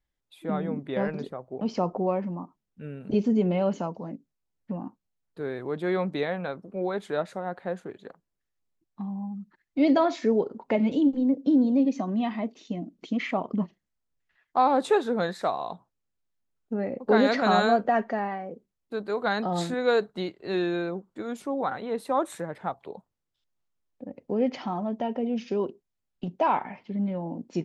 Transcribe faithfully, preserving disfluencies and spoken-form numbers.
需要用嗯，别人的小锅。有小锅是吗？嗯，你自己没有小锅是吗？对，我就用别人的，不过我也只要烧下开水这样。哦，因为当时我感觉印尼那印尼那个小面还挺挺少的，啊，确实很少，对，我就我感觉可能，尝了大概，对对，我感觉嗯，吃个底，呃，就是说晚夜宵吃还差不多。对，我就尝了大概就只有一袋儿，就是那种几